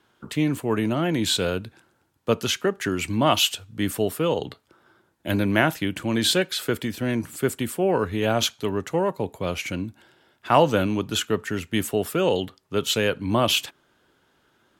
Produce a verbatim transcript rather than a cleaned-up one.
fourteen forty-nine he said, "But the Scriptures must be fulfilled." And in Matthew twenty-six fifty-three and fifty-four he asked the rhetorical question, how then would the Scriptures be fulfilled that say it must?